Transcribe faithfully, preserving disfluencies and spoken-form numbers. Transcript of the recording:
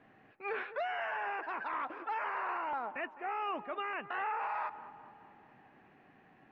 Let's go! Come on!